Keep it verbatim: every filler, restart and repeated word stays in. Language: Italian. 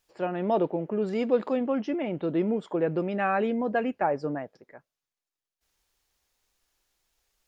Mostrano in modo conclusivo il coinvolgimento dei muscoli addominali in modalità isometrica.